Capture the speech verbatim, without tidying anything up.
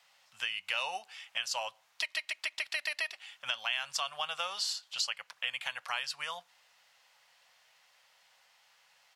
the go, and it's all tick, tick, tick, tick, tick, tick, tick, tick, and then lands on one of those, just like a, any kind of prize wheel.